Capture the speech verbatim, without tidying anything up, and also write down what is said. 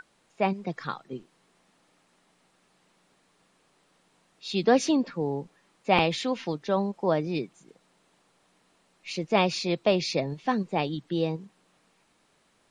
三的考虑。许多信徒在舒服中过日子，实在是被神放在一边，